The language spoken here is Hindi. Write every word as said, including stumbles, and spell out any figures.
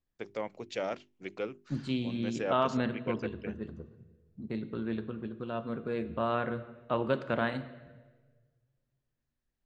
सकता हूँ आपको चार विकल्प, उनमें जी, से आप आप मेरे पसंद भी कर को सकते बिल्कुल हैं। बिल्कुल बिल्कुल बिल्कुल बिल्कुल आप मेरे को एक बार अवगत कराएं।